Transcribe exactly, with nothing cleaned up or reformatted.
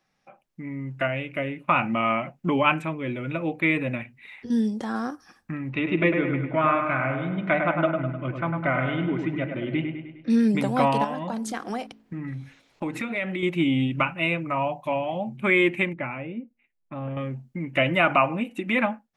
Ừm, cái cái khoản mà đồ ăn cho người lớn là ok rồi này. Ừ, đó. Ừm, thế thì bây giờ mình qua cái những cái hoạt động ở trong cái buổi sinh nhật đấy đi. Ừ, đúng Mình rồi, cái có đó là quan trọng ấy. ừm, hồi trước em đi thì bạn em nó có thuê thêm cái ờ, cái nhà bóng ấy, chị biết không?